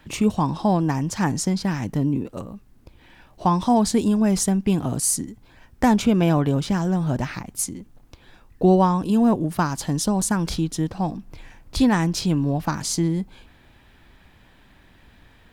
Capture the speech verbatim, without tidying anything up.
屈皇后难产生下来的女儿。皇后是因为生病而死，但却没有留下任何的孩子。国王因为无法承受丧妻之痛，竟然请魔法师